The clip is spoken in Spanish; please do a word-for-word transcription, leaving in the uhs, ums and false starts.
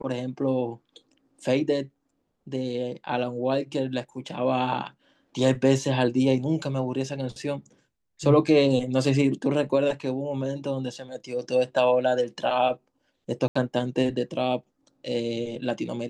por ejemplo, Faded de Alan Walker, la escuchaba diez veces al día y nunca me aburría esa canción. Solo que no sé si tú recuerdas que hubo un momento donde se metió toda esta ola del trap, estos cantantes de trap eh, latinoamericanos